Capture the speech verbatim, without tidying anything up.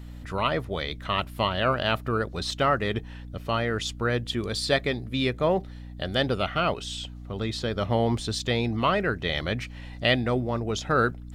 driveway caught fire after it was started. The fire spread to a second vehicle and then to the house. Police say the home sustained minor damage and no one was hurt.